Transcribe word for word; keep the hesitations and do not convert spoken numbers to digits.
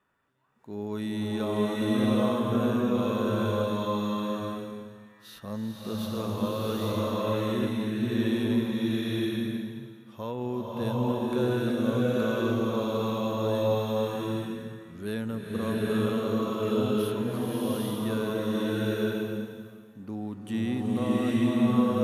ਕੋਈ ਆਵੇ ਸੰਤ ਸਹਾਈ ਹਉ ਤਿਨ ਕੈ ਲਾਇ ਵਿਣ ਪ੍ਰਭ ਕਿਉ ਸੁਖ ਪਾਈਐ ਦੂਜੀ ਨਾਹੀ।